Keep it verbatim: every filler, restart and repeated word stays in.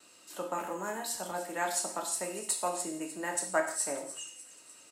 Les tropes romanes a retirar-se perseguits pels indignats vacceus.